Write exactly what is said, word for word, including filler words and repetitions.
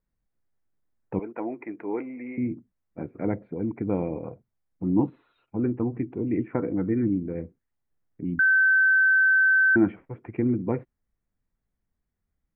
طب انت ممكن تقول لي، اسالك سؤال كده في النص، هل انت ممكن تقول لي ايه الفرق ما بين ال... ال... انا شفت كلمه بايثون